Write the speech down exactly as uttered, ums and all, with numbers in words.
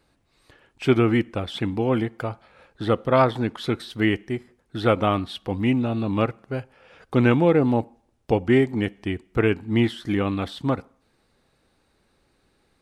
Čudovita simbolika za praznik vseh svetih, za dan spomina na mrtve, ko ne moremo pobegniti pred mislijo na smrt.